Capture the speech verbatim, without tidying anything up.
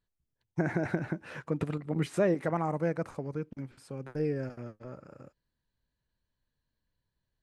كنت في ال- مش زي كمان عربية جت خبطتني في السعودية.